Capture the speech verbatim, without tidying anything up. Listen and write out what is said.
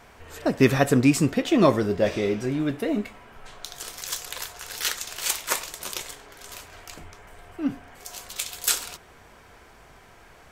I feel like they've had some decent pitching over the decades, you would think. Hmm.